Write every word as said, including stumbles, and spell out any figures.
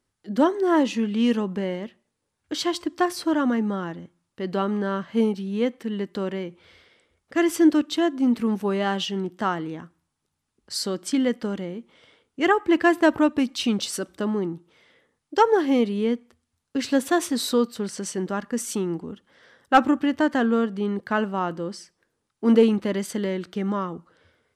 Doamna Julie Robert își aștepta sora mai mare, pe doamna Henriette Letore, care se întorcea dintr-un voiaj în Italia. Soții Letore erau plecați de aproape cinci săptămâni. Doamna Henriette își lăsase soțul să se întoarcă singur la proprietatea lor din Calvados, unde interesele îl chemau.